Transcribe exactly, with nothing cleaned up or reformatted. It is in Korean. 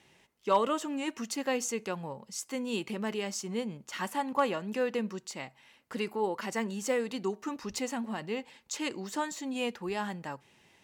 여러 종류의 부채가 있을 경우 시드니 데마리아 씨는 자산과 연결된 부채, 그리고 가장 이자율이 높은 부채 상환을 최우선순위에 둬야 한다고.